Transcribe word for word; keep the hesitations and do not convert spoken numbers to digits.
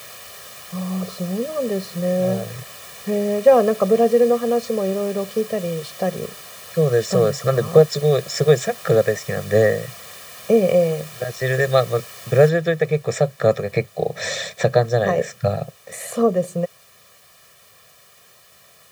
ああ、そうなんですね。はい。へえ、じゃあ、なんかブラジルの話も色々聞いたりしたりそうですそうです。したんですなんで僕か？はすごいすごいサッカーが大好きなんでええええ。ブラジルで、まま、ブラジルといったら結構サッカーとか結構盛んじゃないはい。ですか。そうですね。